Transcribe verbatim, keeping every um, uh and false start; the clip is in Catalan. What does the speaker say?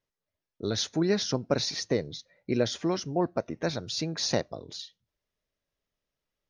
Les fulles són persistents i les flors molt petites amb cinc sèpals.